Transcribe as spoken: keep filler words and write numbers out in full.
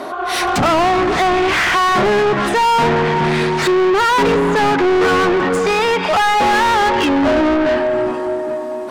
오늘 하루도 한 머릿속은 넘치고